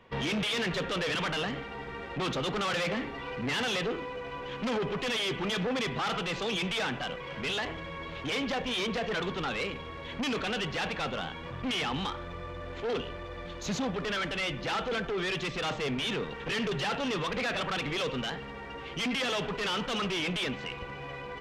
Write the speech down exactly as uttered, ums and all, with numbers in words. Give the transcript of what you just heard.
Indian అని చెప్తోంది వినపడ్డలా? నువ్వు చదువుకున్నవాడివేగా, జ్ఞానం లేదు. నువ్వు పుట్టిన ఈ పుణ్యభూమిని భారతదేశం ఇండియా అంటారు. విల్లా ఏం జాతి ఏం జాతి అడుగుతున్నావే? నిన్ను కన్నది జాతి కాదురా, నీ అమ్మ. ఫూల్. శిశువు పుట్టిన వెంటనే జాతులంటూ వేరు చేసి రాసే మీరు రెండు జాతుల్ని ఒకటిగా కలపడానికి వీలవుతుందా? ఇండియాలో పుట్టిన అంతమంది ఇండియన్సే.